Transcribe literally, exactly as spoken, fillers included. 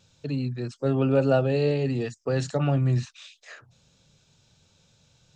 y después volverla a ver y después como en mis